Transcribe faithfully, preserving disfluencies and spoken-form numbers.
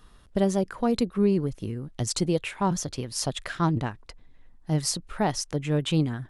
But as I quite agree with you as to the atrocity of such conduct, I have suppressed the Georgina